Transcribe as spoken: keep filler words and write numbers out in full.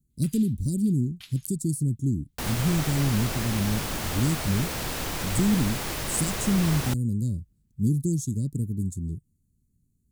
అతని భార్యను హత్య చేసినట్లు అభ్యంతరాలు మోపబడిన బ్లేక్ను జ్యూరీ సాక్ష్యం లేని కారణంగా నిర్దోషిగా ప్రకటించింది.